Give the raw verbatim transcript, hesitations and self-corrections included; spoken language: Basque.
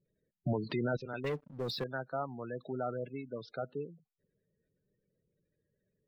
Multinazionalek dozenaka molekula berri dauzkate.